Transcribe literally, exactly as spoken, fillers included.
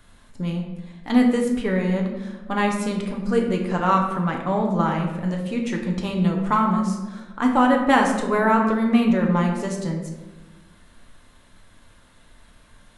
me. And at this period, when I seemed completely cut off from my old life and the future contained no promise, I thought it best to wear out the remainder of my existence